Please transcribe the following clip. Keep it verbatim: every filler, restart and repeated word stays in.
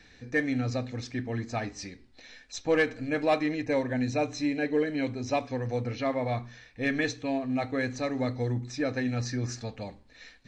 Темина затворски полицајци. Според невладините организации, најголемиот затвор во државава е место на кое царува корупцијата и насилството.